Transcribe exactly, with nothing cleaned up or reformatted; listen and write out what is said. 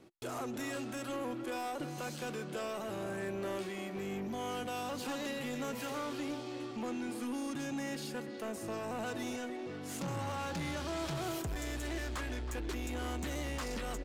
चांदी अंदरों प्यार ता करदा है ना भी नी माड़ा छड़ के ना जावी मंजूर ने शर्तां सारियां सारियां तेरे बिन कटियां ने।